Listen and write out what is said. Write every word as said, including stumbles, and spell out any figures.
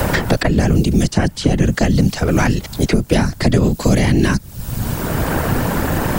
በቀላሉ እንዲመቻች ያደርጋልም ተብሏል። ኢትዮጵያ ከደቡብ ኮሪያና